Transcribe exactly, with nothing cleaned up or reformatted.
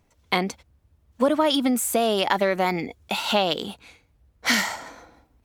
And what do I even say other than, hey?